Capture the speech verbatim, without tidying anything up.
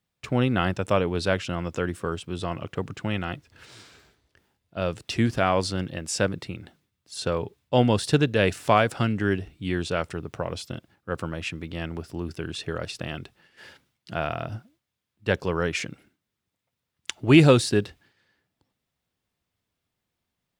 twenty-ninth. I thought it was actually on the thirty-first. It was on October twenty-ninth of two thousand seventeen. So almost to the day, five hundred years after the Protestant Reformation began with Luther's Here I Stand uh, declaration. We hosted